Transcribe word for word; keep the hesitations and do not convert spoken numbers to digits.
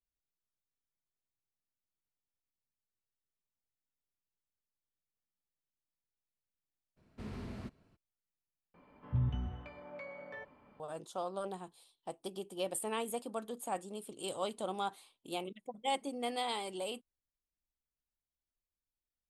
وان شاء الله انا ه- هتجي اتجاه، بس انا عايزاكي برضو تساعديني في الاي اي طالما يعني ما صدقت ان انا لقيت.